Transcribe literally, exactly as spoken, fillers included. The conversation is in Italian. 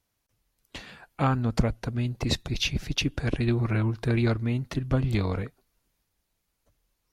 Hanno trattamenti specifici per ridurre ulteriormente il bagliore.